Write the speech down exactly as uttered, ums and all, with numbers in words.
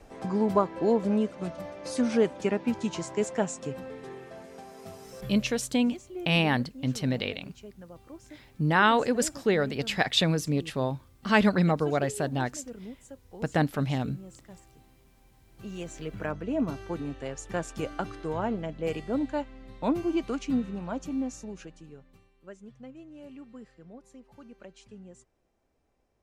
глубоко вникнуть в сюжет терапевтической сказки. Interesting and intimidating. Now it was clear the attraction was mutual. I don't remember what I said next, but then from him. Если проблема, поднятая в сказке, актуальна для ребенка, он будет очень внимательно слушать ее. Возникновение любых эмоций в ходе прочтения сказки.